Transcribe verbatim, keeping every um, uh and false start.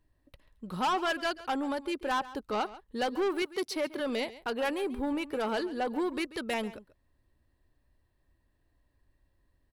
घ वर्गक अनुमति प्राप्त कऽ लघु वित्त क्षेत्रमे अग्रणी भूमिक रहल लघु वित्त बैंक।